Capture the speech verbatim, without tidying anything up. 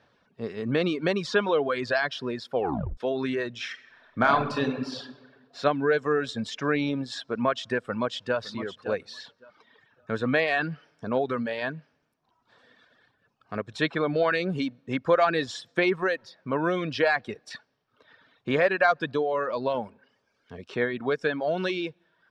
in many, many similar ways, actually, as far as foliage, mountains, some rivers and streams, but much different, much dustier much place. There was a man, an older man. On a particular morning, he, he put on his favorite maroon jacket. He headed out the door alone. He carried with him only